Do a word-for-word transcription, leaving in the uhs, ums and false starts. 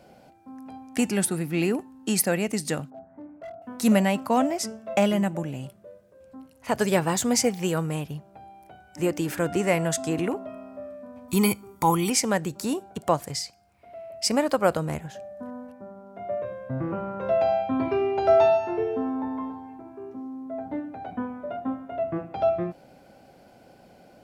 Τίτλος του βιβλίου «Η ιστορία της Τζο». Κείμενα εικόνες Έλενα Μπουλέη. Θα το διαβάσουμε σε δύο μέρη, διότι η φροντίδα ενός σκύλου είναι πολύ σημαντική υπόθεση. Σήμερα το πρώτο μέρος.